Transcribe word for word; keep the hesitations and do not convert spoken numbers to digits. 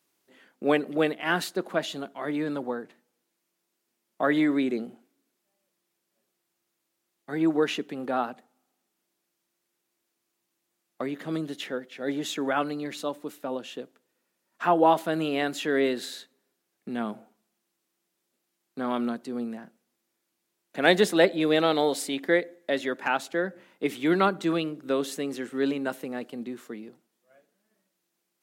When, when asked the question, are you in the Word? Are you reading? Are you worshiping God? Are you coming to church? Are you surrounding yourself with fellowship? How often the answer is no. No, I'm not doing that. Can I just let you in on a little secret as your pastor? If you're not doing those things, there's really nothing I can do for you.